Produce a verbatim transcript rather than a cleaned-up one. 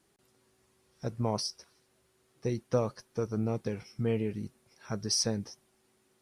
At most, they thought that another meteorite had descended.